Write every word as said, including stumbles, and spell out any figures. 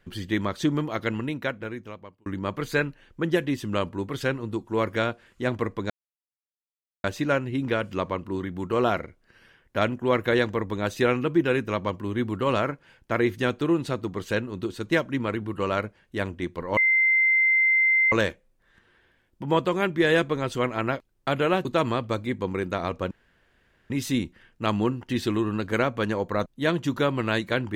Subsidi maksimum akan meningkat dari delapan puluh lima persen menjadi sembilan puluh persen untuk keluarga yang berpenghasilan hingga delapan puluh ribu dolar. Dan keluarga yang berpenghasilan lebih dari delapan puluh ribu dolar, tarifnya turun satu persen untuk setiap lima ribu dolar yang diperoleh. Pemotongan biaya pengasuhan anak adalah utama bagi pemerintah Albanisi. Namun, di seluruh negara banyak operator yang juga menaikkan